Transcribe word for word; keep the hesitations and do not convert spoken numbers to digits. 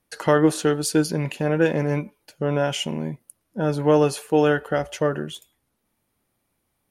Cargo services in Canada and internationally, as well as full aircraft charters.